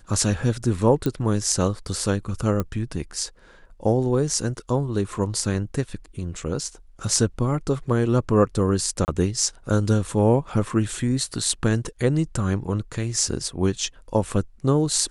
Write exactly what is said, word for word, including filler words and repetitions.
as I have devoted myself to psychotherapeutics, always and only from scientific interest, as a part of my laboratory studies, and therefore have refused to spend any time on cases which offered no